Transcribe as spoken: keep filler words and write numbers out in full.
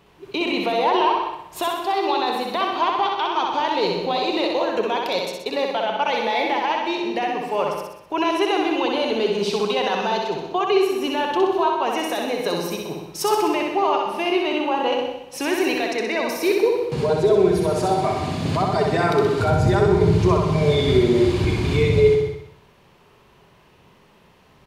Hii River Yala sometime wanazidump hapa ama pale kwa ile old market, ile barabara inaenda hadi Ndanu Forest. Kuna zile mimi mwenyewe nimejishuhudia na macho. Bodies zinatupwa kwa zile saa nne za usiku. So tumekuwa very very worried. Siwezi nikatembea usiku. Kuanzia mwezi wa saba mpaka jana kazi yangu ni kutoa mwili yenye